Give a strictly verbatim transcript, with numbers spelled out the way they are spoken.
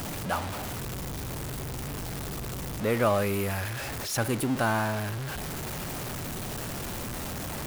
động. Để rồi sau khi chúng ta